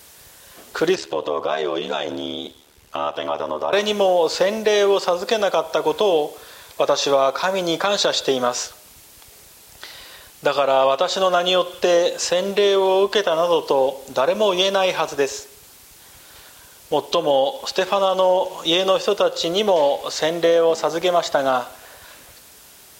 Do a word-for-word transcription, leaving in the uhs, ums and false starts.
クリスポとガイオ以外にあなた方の誰にも洗礼を授けなかったことを私は神に感謝しています。だから私の名によって洗礼を受けたなどと誰も言えないはずです。もっともステファナの家の人たちにも洗礼を授けましたが、